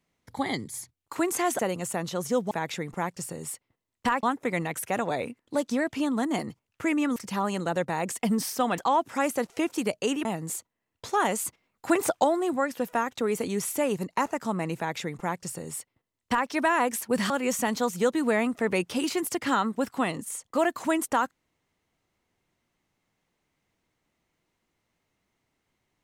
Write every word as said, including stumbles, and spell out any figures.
Quince. Quince has setting essentials you'll want manufacturing practices. Pack on for your next getaway, like European linen, premium Italian leather bags, and so much, all priced at fifty to eighty cents. Plus, Quince only works with factories that use safe and ethical manufacturing practices. Pack your bags with holiday essentials you'll be wearing for vacations to come with Quince. Go to quince dot com.